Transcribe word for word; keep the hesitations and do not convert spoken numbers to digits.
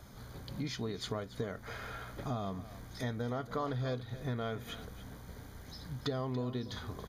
Usually it's right there. Um, and then I've gone ahead and I've downloaded